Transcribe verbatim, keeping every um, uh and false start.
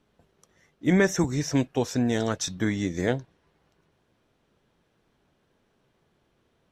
I ma tugi tmeṭṭut-nni ad teddu yid-i?